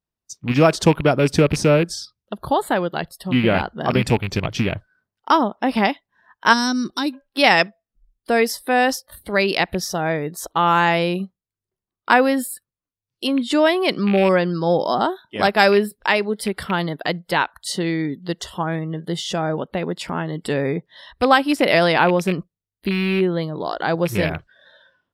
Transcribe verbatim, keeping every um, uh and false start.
Would you like to talk about those two episodes? Of course I would like to talk you about go. them. I've been talking too much. You go. Oh, okay. Um, I yeah, those first three episodes, I I was enjoying it more and more. Yeah. Like I was able to kind of adapt to the tone of the show, what they were trying to do. But like you said earlier, I wasn't feeling a lot. I wasn't yeah.